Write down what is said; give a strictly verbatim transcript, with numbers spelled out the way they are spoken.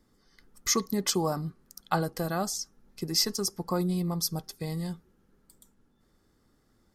Wprzód nie czułem, ale teraz, kiedy siedzę spokojnie i mam zmartwienie...